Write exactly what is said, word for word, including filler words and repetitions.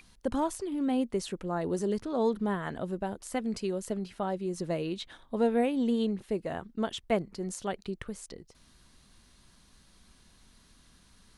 The parson who made this reply was a little old man of about seventy or seventy-five years of age, of a very lean figure, much bent and slightly twisted.